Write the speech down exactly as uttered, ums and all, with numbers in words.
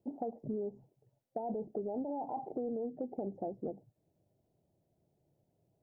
Fox News war durch besondere Ablehnung gekennzeichnet.